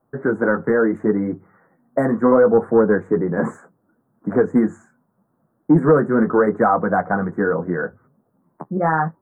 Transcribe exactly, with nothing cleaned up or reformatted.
characters that are very shitty and enjoyable for their shittiness, because he's he's really doing a great job with that kind of material here. Yeah,